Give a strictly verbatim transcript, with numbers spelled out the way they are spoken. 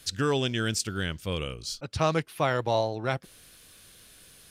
girl in your Instagram photos. Atomic fireball wrap.